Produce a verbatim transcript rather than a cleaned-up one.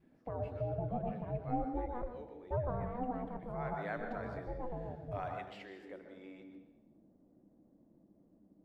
portion of the budget each biotech globally in twenty twenty-five. The advertising uh, industry is going to be